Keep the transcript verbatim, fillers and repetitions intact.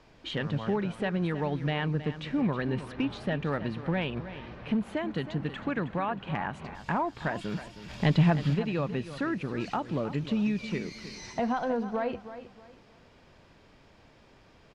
A forty-seven-year-old man with a tumor in the speech center of his brain consented to the Twitter broadcast, Our Presence, and to have the video of his surgery uploaded to YouTube. I felt like I was right